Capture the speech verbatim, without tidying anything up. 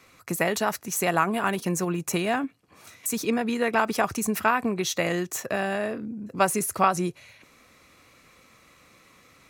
gesellschaftlich sehr lange eigentlich ein Solitär, sich immer wieder, glaube ich, auch diesen Fragen gestellt. Äh, was ist quasi